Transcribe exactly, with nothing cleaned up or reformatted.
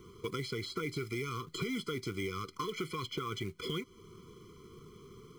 what they say state-of-the-art, two state-of-the-art ultra-fast charging point